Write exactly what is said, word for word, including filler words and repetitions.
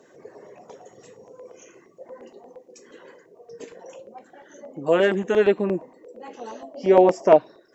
ঘরের ভিতরে দেখুন কি অবস্থা।